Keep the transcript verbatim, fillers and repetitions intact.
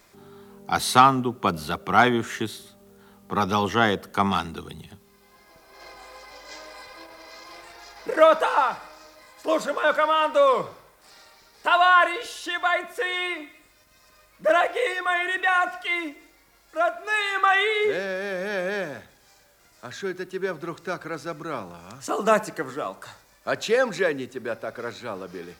А Санду, подзаправившись, продолжает командование. Рота! Слушай мою команду! Товарищи бойцы! Дорогие мои ребятки! Родные мои! Э-э-э! А что это тебя вдруг так разобрало, а? Солдатиков жалко. А чем же они тебя так разжалобили?